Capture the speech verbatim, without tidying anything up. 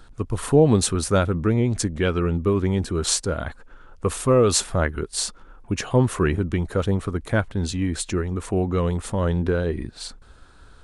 The performance was that of bringing together and building into a stack the furze faggots which Humphrey had been cutting for the captain's use during the foregoing fine days.